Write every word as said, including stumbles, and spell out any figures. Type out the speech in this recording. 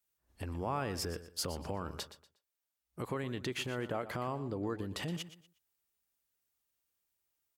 And why is it so important? According to dictionary dot com, the word intention